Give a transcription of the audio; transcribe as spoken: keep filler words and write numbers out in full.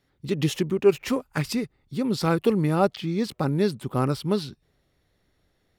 یہ ڈسٹری بیوٹر چھ اسہ یم ضایع المیعاد چیز پننس دکانس منٛز